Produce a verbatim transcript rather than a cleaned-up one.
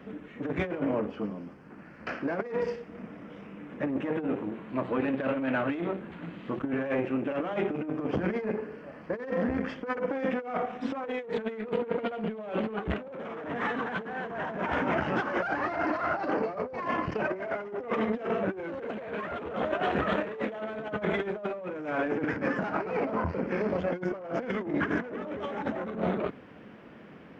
Yo quiero molt su nom. La veig en inquieto de cul. Me foi l'enterrament arriba, procureix un treball, tot un cop sabia. Et l'ips perpetua, ça y est, se li go per parlar amb Joan.